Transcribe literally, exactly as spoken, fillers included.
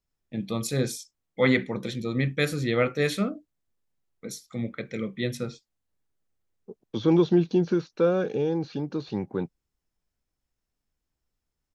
Entonces, oye, por trescientos mil pesos y llevarte eso, pues como que te lo piensas. Pues un dos mil quince está en ciento cincuenta.